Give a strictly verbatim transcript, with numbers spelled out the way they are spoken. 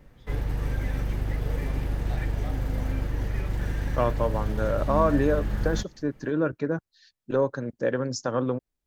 اه طبعا ده اه اللي هي كنت انا شفت التريلر كده، اللي هو كان تقريبا استغلوا